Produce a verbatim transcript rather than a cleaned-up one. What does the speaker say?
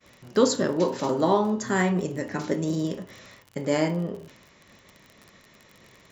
those who have worked for a long time in the company and then